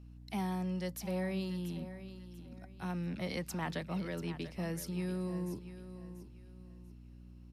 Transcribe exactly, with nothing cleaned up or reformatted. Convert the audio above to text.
And it's very, um, it's magical, really, because you